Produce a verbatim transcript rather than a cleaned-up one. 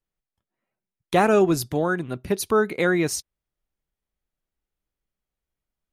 Gatto was born in the Pittsburgh area.